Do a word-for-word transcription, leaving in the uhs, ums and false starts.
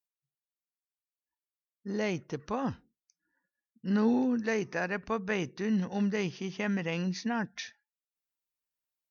Leite på. Nå leiter jeg på Beitun om det ikke kommer regn snart.